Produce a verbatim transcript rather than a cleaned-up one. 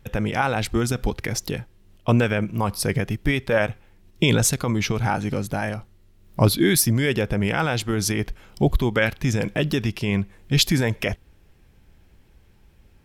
Egyetemi Állásbőrze podcastje. A nevem Nagyszegedi Péter, én leszek a műsor házigazdája. Az őszi műegyetemi állásbőrzét október tizenegyedikén és tizenkettedikén